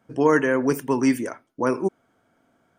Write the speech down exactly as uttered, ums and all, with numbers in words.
border with Bolivia, while